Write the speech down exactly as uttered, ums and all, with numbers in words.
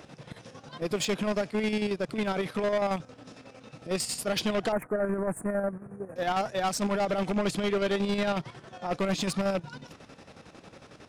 je to všechno takový, takový narychlo a je strašně velká škoda, že vlastně já, já jsem ho dal branku, mohli jsme jít do vedení a, a konečně jsme